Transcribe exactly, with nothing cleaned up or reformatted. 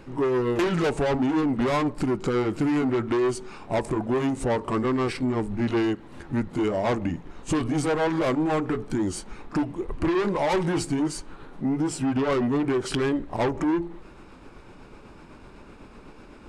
uh, field reform even beyond three hundred days after going for condonation of delay with the R D. So these are all the unwanted things. To prevent all these things, in this video I am going to explain how to